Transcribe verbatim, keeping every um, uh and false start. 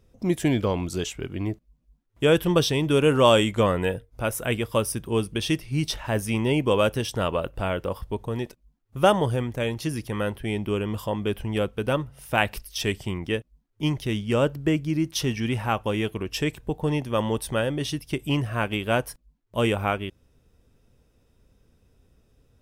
میتونید آموزش ببینید. یادتون باشه این دوره رایگانه، پس اگه خواستید عضو بشید هیچ هزینه‌ای بابتش نباید پرداخت بکنید. و مهمترین چیزی که من توی این دوره میخوام بهتون یاد بدم فکت چکینگه. این که یاد بگیرید چجوری حقایق رو چک بکنید و مطمئن بشید که این حقیقت آیا حقیقت